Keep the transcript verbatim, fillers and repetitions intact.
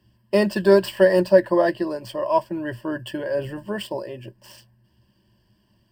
Antidotes for anticoagulants are often referred to as reversal agents.